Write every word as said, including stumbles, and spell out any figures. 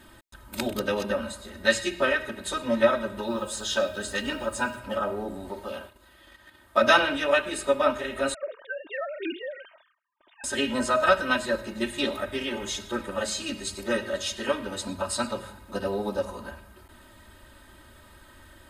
двухгодовой давности достиг порядка пятисот миллиардов долларов США, то есть один процент мирового ВВП. По данным Европейского банка реконструкции, средние затраты на взятки для фирм, оперирующих только в России, достигают от четырёх до восьми процентов годового дохода.